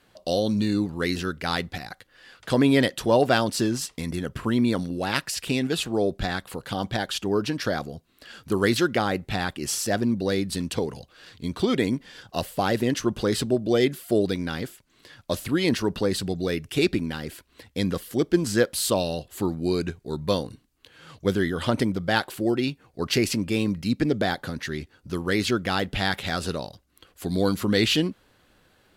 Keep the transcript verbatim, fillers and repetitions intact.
all-new Razor Guide Pack. Coming in at twelve ounces and in a premium wax canvas roll pack for compact storage and travel, the Razor Guide Pack is seven blades in total, including a five inch replaceable blade folding knife, a three inch replaceable blade caping knife, and the flip and zip saw for wood or bone. Whether you're hunting the back forty or chasing game deep in the backcountry, the Razor Guide Pack has it all. For more information,